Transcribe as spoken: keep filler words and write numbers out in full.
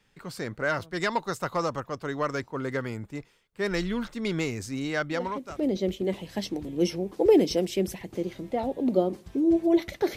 Dico sempre, ah, spieghiamo questa cosa per quanto riguarda i collegamenti, che negli ultimi mesi abbiamo notato ما ينجمش ينحي خشمه من وجهه وما ينجمش يمسح التاريخ نتاعو بقام والحقيقة